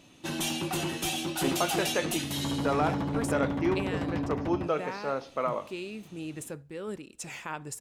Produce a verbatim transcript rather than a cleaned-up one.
L'impacte estètic de l'art interactiu és més profund del que s'esperava.